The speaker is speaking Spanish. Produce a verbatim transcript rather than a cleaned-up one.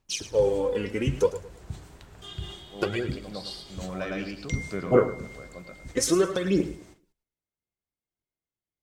O el grito. Oye, no, no la he visto, pero bueno, me puedes contar. Es una peli